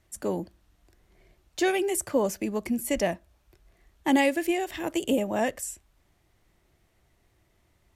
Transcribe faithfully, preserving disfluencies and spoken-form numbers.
School. During this course we will consider an overview of how the ear works,